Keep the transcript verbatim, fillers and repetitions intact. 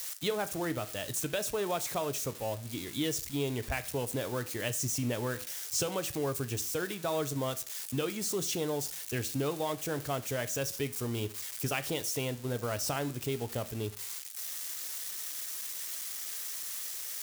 You don't have to worry about that. It's the best way to watch college football. You get your E S P N, your Pac twelve network, your S E C network, so much more for just thirty dollars a month. No useless channels. There's no long-term contracts. That's big for me because I can't stand whenever I sign with a cable company